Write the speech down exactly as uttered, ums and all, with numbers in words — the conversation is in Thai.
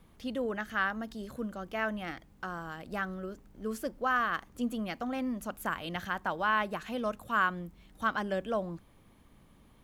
ที่ดูนะคะเมื่อกี้คุณกอแก้วเนี่ยยังรู้รู้สึกว่าจริงๆเนี่ยต้องเล่นสดใสนะคะแต่ว่าอยากให้ลดความความ alert ลง